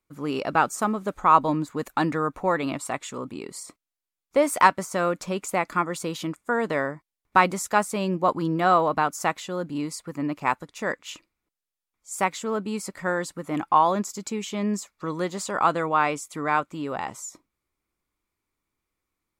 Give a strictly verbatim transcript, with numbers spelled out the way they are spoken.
about some of the problems with underreporting of sexual abuse. This episode takes that conversation further by discussing what we know about sexual abuse within the Catholic Church. Sexual abuse occurs within all institutions, religious or otherwise, throughout the U S